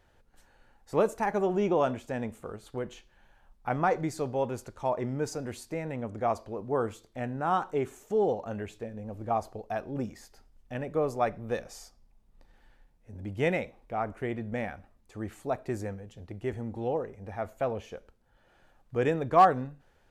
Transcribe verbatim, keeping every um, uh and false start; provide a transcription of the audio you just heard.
So let's tackle the legal understanding first, which I might be so bold as to call a misunderstanding of the gospel at worst, and not a full understanding of the gospel at least. And it goes like this. In the beginning, God created man to reflect his image and to give him glory and to have fellowship. But in the garden,